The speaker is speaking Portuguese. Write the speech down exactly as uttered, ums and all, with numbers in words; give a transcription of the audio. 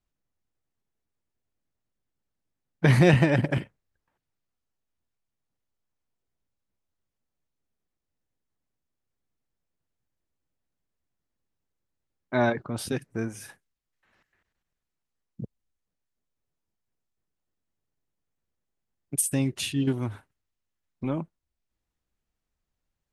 Ah, com certeza. Incentivo, não?